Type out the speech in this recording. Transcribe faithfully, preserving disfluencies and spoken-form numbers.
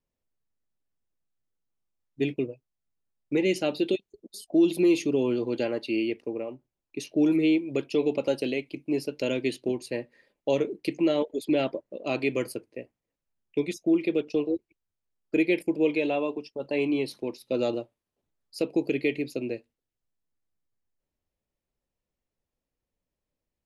बिल्कुल भाई। मेरे हिसाब से तो स्कूल्स में ही शुरू हो, हो जाना चाहिए ये प्रोग्राम, कि स्कूल में ही बच्चों को पता चले कितने सब तरह के स्पोर्ट्स हैं और कितना उसमें आप आगे बढ़ सकते हैं। क्योंकि स्कूल के बच्चों को क्रिकेट फुटबॉल के अलावा कुछ पता ही नहीं है स्पोर्ट्स का ज़्यादा। सबको क्रिकेट ही पसंद है।